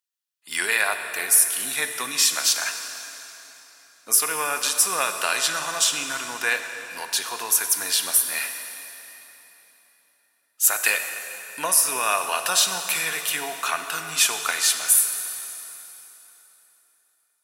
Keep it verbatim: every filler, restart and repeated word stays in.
ゆえあってスキンヘッドにしました。それは実は大事な話になるので後ほど説明しますね。さて、まずは私の経歴を簡単に紹介します。